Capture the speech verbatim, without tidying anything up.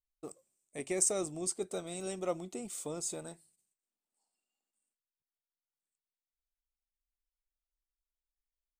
É que essas músicas também lembram muito a infância, né?